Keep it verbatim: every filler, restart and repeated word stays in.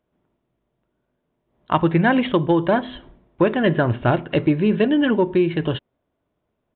Από την άλλη στον Bottas που έκανε jump start, επειδή δεν ενεργοποίησε το